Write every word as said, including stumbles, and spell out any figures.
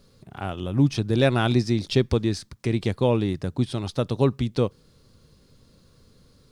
alla luce delle analisi il ceppo di Escherichia coli da cui sono stato colpito